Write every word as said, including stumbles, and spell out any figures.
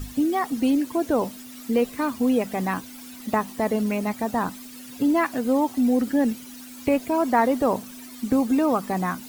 ᱤᱧᱟᱹᱜ ᱵᱤᱞ ᱠᱚᱫᱚ ᱞᱮᱠᱷᱟ ᱦᱩᱭ ᱟᱠᱟᱱᱟ᱾ ᱰᱟᱠᱛᱟᱨᱮ ᱢᱮᱱ ᱟᱠᱟᱫᱟ ᱤᱧᱟᱹᱜ ᱨᱳᱜᱽ ᱢᱩᱨᱜᱟᱹᱱ ᱴᱮᱠᱟᱣ ᱫᱟᱲᱮ ᱫᱚ ᱰᱩᱵᱞᱟᱹᱣ ᱟᱠᱟᱱᱟ᱾